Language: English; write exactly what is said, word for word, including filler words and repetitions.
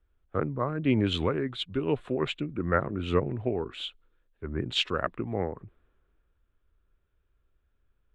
Unbinding his legs, Bill forced him to mount his own horse, and then strapped him on.